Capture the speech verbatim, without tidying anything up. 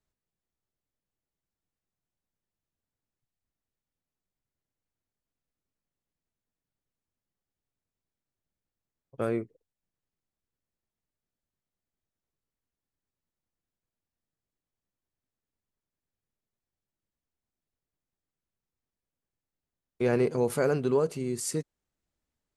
ايوه. يعني هو فعلا دلوقتي الست